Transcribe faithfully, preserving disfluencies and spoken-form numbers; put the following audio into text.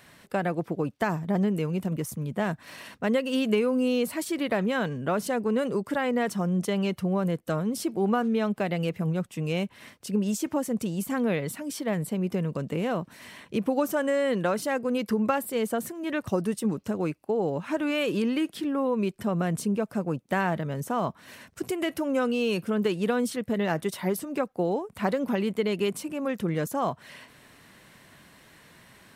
라고 보고 있다라는 내용이 담겼습니다. 만약에 이 내용이 사실이라면 러시아군은 우크라이나 전쟁에 동원했던 십오만 명가량의 병력 중에 지금 이십 퍼센트 이상을 상실한 셈이 되는 건데요. 이 보고서는 러시아군이 돈바스에서 승리를 거두지 못하고 있고 하루에 일, 이 킬로미터만 진격하고 있다라면서 푸틴 대통령이 그런데 이런 실패를 아주 잘 숨겼고 다른 관리들에게 책임을 돌려서